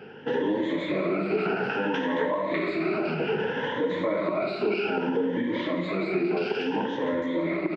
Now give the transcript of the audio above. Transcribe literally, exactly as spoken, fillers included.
Es vai tā esošajam, gan bijušām saistībās ar maksājumiem.